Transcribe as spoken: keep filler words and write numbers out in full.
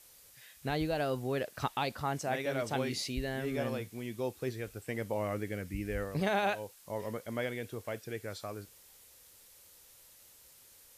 Now you gotta avoid eye contact every time avoid, you see them. You gotta and... like when you go places, you have to think about are they gonna be there, or, or, or, or am I gonna get into a fight today because I saw this.